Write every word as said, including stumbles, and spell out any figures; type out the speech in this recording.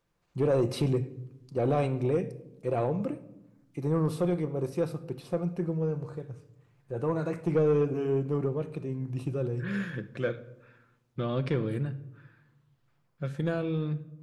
Yo era de Chile y hablaba inglés, era hombre y tenía un usuario que parecía sospechosamente como de mujer, así. Era toda una táctica de, de neuromarketing digital ahí. Claro. No, qué buena. Al final.